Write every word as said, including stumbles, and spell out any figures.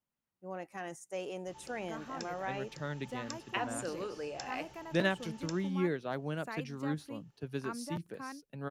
You want to kind of stay in the trend, am I right? And returned again to Damascus. Absolutely. I... Then after three years, I went up to Jerusalem to visit Cephas and